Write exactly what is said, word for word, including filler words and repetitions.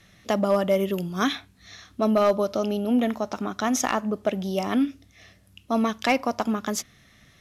kita bawa dari rumah, membawa botol minum dan kotak makan saat bepergian, memakai kotak makan